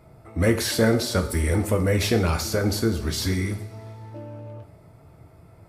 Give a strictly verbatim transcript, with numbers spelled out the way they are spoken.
make sense of the information our senses receive?